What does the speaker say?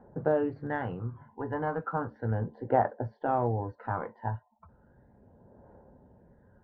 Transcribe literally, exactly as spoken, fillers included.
the bow's name with another consonant to get a Star Wars character.